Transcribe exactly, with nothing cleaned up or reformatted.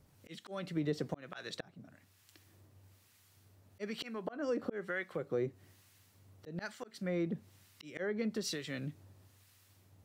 is going to be disappointed by this documentary. It became abundantly clear very quickly that Netflix made the arrogant decision